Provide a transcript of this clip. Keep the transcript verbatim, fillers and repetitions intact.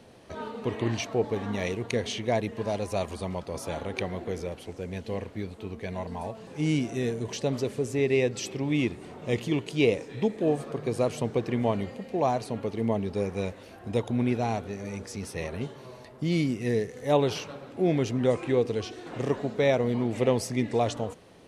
Porque lhes poupa dinheiro, quer chegar e podar as árvores à motosserra, que é uma coisa absolutamente ao arrepio de tudo o que é normal. E eh, o que estamos a fazer é a destruir aquilo que é do povo, porque as árvores são património popular, são património da, da, da comunidade em que se inserem. E eh, elas, umas melhor que outras, recuperam e no verão seguinte lá estão